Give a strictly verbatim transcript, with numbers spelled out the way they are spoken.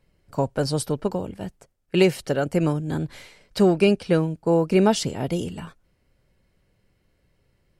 Koppen som stod på golvet, lyfte den till munnen, tog en klunk och grimaserade illa.